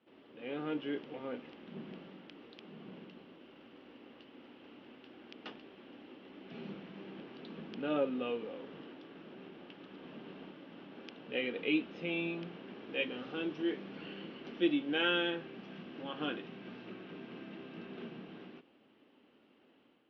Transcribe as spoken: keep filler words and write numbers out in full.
one hundred, one hundred. Another logo. Negative eighteen, negative one hundred, fifty-nine, one hundred.